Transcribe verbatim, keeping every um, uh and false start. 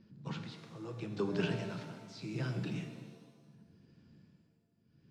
Może być prologiem do uderzenia na Francję i Anglię.